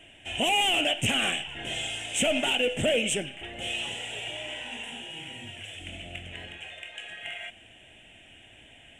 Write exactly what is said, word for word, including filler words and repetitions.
All the time. Somebody praise him.